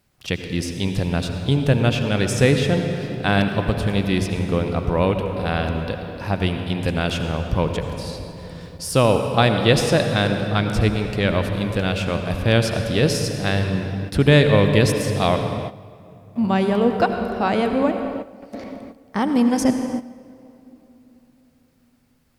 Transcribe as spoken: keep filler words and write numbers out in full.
Check is interna- internationalization and opportunities in going abroad and having international projects. So I'm Jesse and I'm taking care of international affairs at Yes, and today our guests are Maija-Luukka, hi everyone, and Minna-Set.